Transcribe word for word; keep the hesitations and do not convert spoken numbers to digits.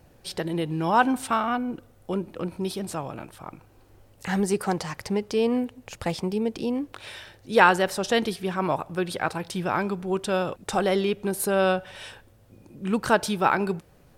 Dann in den Norden fahren und, und nicht ins Sauerland fahren. Haben Sie Kontakt mit denen? Sprechen die mit Ihnen? Ja, selbstverständlich. Wir haben auch wirklich attraktive Angebote, tolle Erlebnisse, lukrative Angebote.